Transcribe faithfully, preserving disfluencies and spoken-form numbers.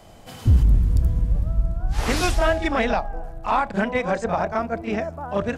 हिंदुस्तान की महिला आठ घंटे घर से बाहर काम करती है और फिर